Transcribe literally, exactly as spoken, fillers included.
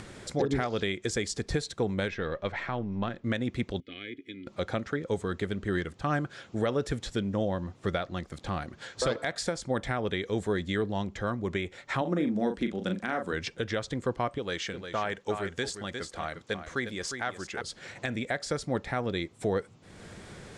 Mortality is a statistical measure of how mu many people died in a country over a given period of time relative to the norm for that length of time. So right. excess mortality over a year-long term would be how many more people than average, adjusting for population, died, died over this, over length, this of time length of time than previous, than previous averages. And the excess mortality for